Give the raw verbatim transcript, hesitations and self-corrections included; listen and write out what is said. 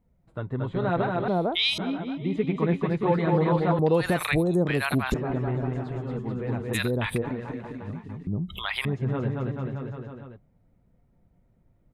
bastante emocionada, emocionada y dice que con esta historia amorosa, amorosa puede recuperar, volver a volver a hacer, ¿no? Imagínense.